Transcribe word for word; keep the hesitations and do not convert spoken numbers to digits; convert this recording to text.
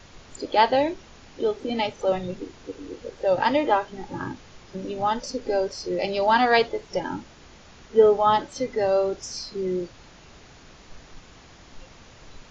together, you'll see a nice flowing we can use it. So under document map, you want to go to, and you'll want to write this down, you'll want to go to